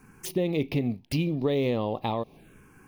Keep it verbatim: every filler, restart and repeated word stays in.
thing, it can derail our